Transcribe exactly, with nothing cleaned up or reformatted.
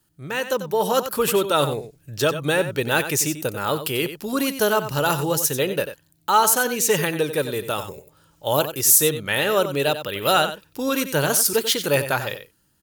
मैं तो बहुत खुश होता हूँ जब मैं बिना किसी तनाव के पूरी तरह भरा हुआ सिलेंडर आसानी से हैंडल कर लेता हूँ और इससे मैं और मेरा परिवार पूरी तरह सुरक्षित रहता है।